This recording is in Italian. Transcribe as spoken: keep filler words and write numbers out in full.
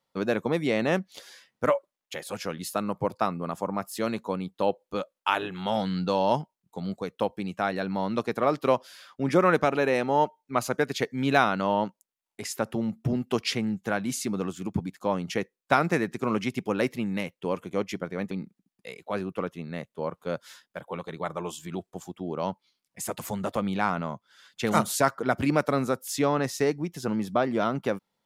vedere come viene, però cioè, socio, gli stanno portando una formazione con i top al mondo, comunque top in Italia al mondo, che tra l'altro un giorno ne parleremo, ma sappiate, cioè, Milano è stato un punto centralissimo dello sviluppo Bitcoin, cioè tante delle tecnologie tipo Lightning Network, che oggi praticamente è quasi tutto Lightning Network per quello che riguarda lo sviluppo futuro, è stato fondato a Milano, cioè ah. un sacco, la prima transazione Segwit, se non mi sbaglio, anche a